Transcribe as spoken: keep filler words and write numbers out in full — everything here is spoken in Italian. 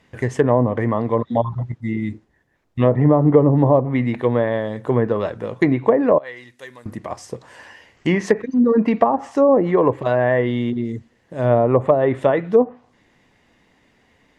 perché se no non rimangono morbidi, non rimangono morbidi come, come dovrebbero. Quindi quello è il primo antipasto. Il secondo antipasto io lo farei, eh, lo farei freddo,